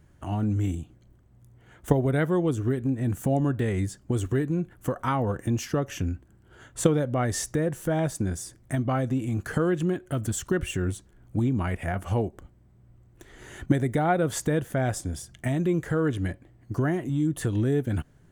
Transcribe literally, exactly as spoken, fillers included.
on me. For whatever was written in former days was written for our instruction, so that by steadfastness and by the encouragement of the Scriptures we might have hope. May the God of steadfastness and encouragement grant you to live in